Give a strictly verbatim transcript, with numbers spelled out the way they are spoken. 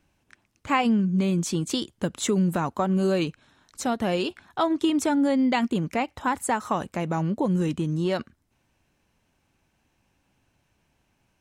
Thành nền chính trị tập trung vào con người, cho thấy ông Kim Jong-un đang tìm cách thoát ra khỏi cái bóng của người tiền nhiệm.